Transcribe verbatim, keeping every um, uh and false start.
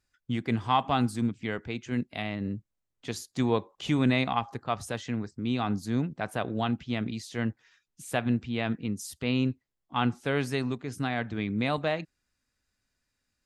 You can hop on Zoom if you're a patron and just do a Q and A off the cuff session with me on Zoom. That's at one p.m. Eastern, seven p.m. in Spain. On Thursday, Lucas and I are doing mailbag.